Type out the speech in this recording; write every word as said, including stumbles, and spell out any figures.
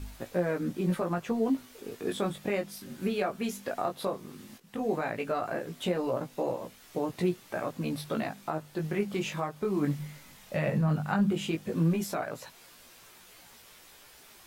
um, information som spreds via visst alltså trovärdiga källor på, på Twitter åtminstone, att British Harpoon, eh, någon anti-ship missiles,